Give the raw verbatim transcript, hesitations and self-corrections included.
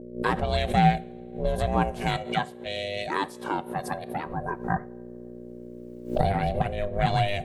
I believe that losing one can just be, that's tough, that's how you family member. But when you really